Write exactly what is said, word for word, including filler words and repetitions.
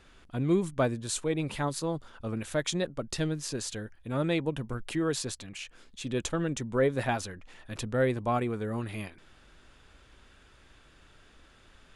Unmoved by the dissuading counsel of an affectionate but timid sister, and unable to procure assistance, she determined to brave the hazard, and to bury the body with her own hand.